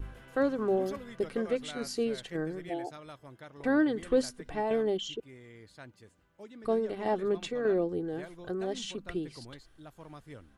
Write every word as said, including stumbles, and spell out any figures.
Furthermore, the conviction seized her that turn and twist the pattern as she going to have material enough unless she pieced.